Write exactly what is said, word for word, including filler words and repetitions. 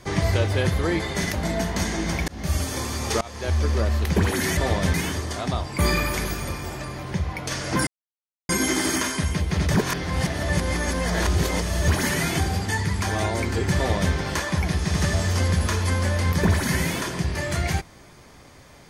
That's it, three. Drop that progressive, baby. Coin. I'm out. Long big coin.